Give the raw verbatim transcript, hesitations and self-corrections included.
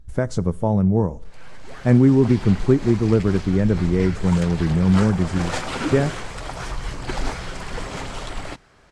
effects of a fallen world. And we will be completely delivered at the end of the age when there will be no more disease, death,